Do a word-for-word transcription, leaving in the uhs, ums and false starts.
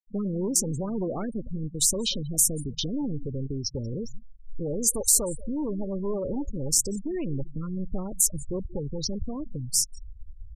One reason why the art of conversation has so degenerated in these days is that so few have a real interest in hearing the fine thoughts of good thinkers and talkers.